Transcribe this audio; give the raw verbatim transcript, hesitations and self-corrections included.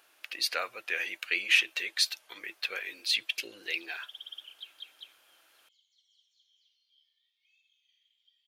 ist aber der hebräische Text um etwa ein Siebtel länger.